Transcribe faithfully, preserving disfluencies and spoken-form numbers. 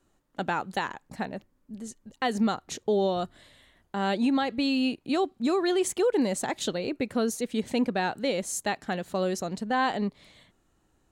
about that kind of this, as much, or uh, you might be you're you're really skilled in this actually, because if you think about this, that kind of follows onto that, and